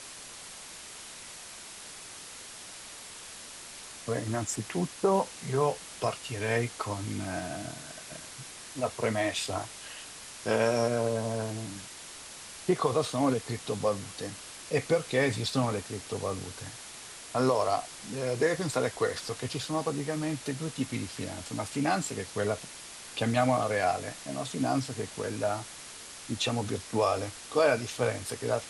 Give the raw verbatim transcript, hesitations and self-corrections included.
Beh, innanzitutto io partirei con eh, la premessa. Eh, che cosa sono le criptovalute e perché esistono le criptovalute? Allora, eh, deve pensare a questo, che ci sono praticamente due tipi di finanza. Una finanza che è quella, chiamiamola reale, e una finanza che è quella, diciamo, virtuale. Qual è la differenza? Che la